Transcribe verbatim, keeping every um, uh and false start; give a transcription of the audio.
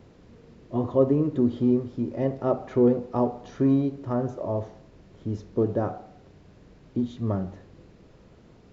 according to him he end up throwing out three tonnes of his product each month